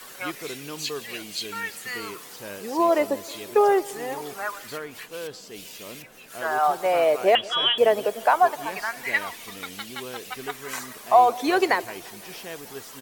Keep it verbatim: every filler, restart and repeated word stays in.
You've got a number of reasons to be at 유월에서 칠월쯤. Very first season. Uh, 네, 대학이라니까 좀 까마득하긴 한데요. 어, 기억이 나.